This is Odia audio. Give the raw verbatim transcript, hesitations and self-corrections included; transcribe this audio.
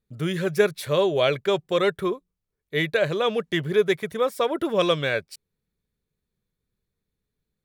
ଦୁଇ ହଜାର ଛଅ ୱାର୍ଲ୍‌ଡ କପ୍ ପରଠୁ ଏଇଟା ହେଲା ମୁଁ ଟିଭିରେ ଦେଖିଥିବା ସବୁଠୁ ଭଲ ମ୍ୟାଚ୍ ।